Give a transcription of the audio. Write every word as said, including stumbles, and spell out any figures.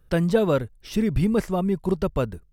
Thanjavur Shri Bhimaswami कृतपद.